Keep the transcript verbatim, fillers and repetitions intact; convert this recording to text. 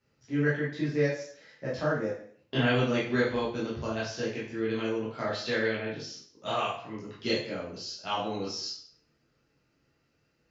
New record Tuesday at s at Target. And I would, like, rip open the plastic and threw it in my little car stereo, and I just oh, from the get-go, this album was